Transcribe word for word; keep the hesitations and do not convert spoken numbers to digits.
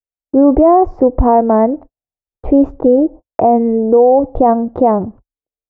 Rubiah Suparman, Twisstii, and Low Thia Khiang.